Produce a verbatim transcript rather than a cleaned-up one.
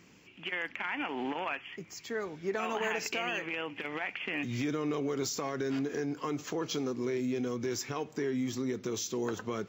you're kind of lost. It's true. You don't, don't know where to start. Any real direction. You don't know where to start, and, and unfortunately, you know, there's help there usually at those stores, but